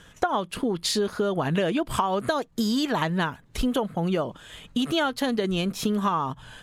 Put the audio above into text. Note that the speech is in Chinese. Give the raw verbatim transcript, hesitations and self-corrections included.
到处吃喝玩乐，又跑到宜兰啊，听众朋友一定要趁着年轻哈，